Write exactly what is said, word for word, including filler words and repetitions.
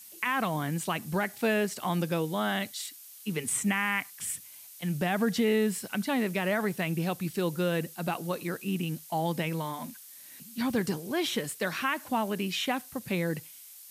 add-ons like breakfast, on-the-go lunch, even snacks and beverages. I'm telling you, they've got everything to help you feel good about what you're eating all day long. Y'all, they're delicious. They're high-quality, chef-prepared,